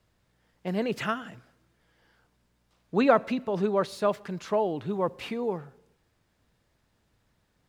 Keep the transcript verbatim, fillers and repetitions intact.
and any time. We are people who are self-controlled, who are pure.